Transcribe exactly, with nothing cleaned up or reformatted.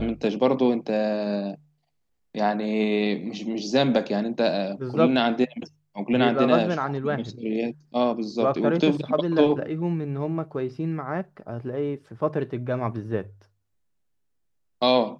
انتش برضو انت يعني مش مش ذنبك يعني انت. كلنا بالظبط. عندنا كلنا بيبقى عندنا غصب عن شغل الواحد. مسؤوليات، اه بالظبط، واكترية وبتفضل الصحاب اللي برضو. هتلاقيهم ان هم كويسين معاك هتلاقي في فترة الجامعة بالذات. اه